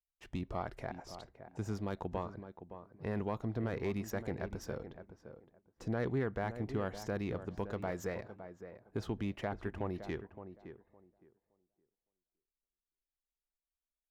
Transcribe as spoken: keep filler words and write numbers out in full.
B podcast. This is Michael Bond, and welcome to my eighty-second episode. Tonight we are back into our study of the book of Isaiah. This will be chapter twenty-two.